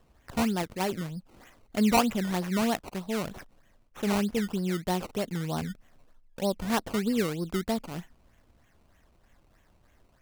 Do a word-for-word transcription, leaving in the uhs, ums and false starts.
come like lightning, and Duncan has no extra horse, so I'm thinking you'd best get me one, or perhaps a wheel would be better."